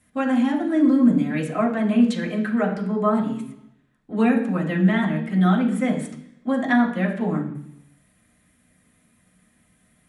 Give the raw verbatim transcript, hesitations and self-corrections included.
For the heavenly luminaries are by nature incorruptible bodies, wherefore their matter cannot exist without their form.